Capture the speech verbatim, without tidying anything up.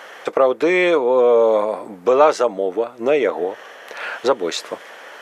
Сапраўды была замова на яго забойства.